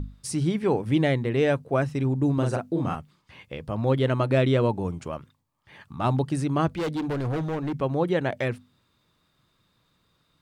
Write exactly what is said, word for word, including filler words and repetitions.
Si hivyo vinaendelea kuathiri huduma za umma e, pamoja na magari ya wagonjwa. Maambukizi mapya jimboni humo ni pamoja na elfu